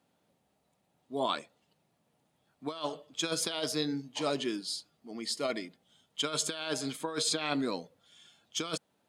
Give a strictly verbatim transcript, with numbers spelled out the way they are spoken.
Why? Well, just as in Judges when we studied, just as in First Samuel, just